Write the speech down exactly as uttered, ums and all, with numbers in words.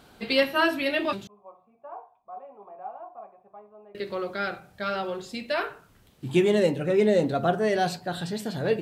Piezas vienen con sus bolsitas, ¿vale? Numeradas para que sepáis dónde hay que colocar cada bolsita. ¿Y qué viene dentro? ¿Qué viene dentro? Aparte de las cajas estas, a ver.